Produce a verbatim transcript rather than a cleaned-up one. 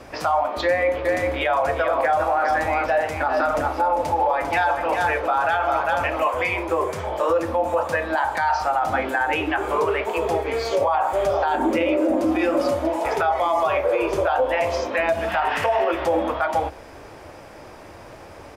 Sound check, y ahorita lo que vamos a hacer es ir a descansar un poco, bañarnos, prepararnos, ponernos lindos. Todo el combo está en la casa, las bailarinas, todo el equipo visual, está Dave Fields, está Papa y Fist, está Next Step, está todo el combo, está con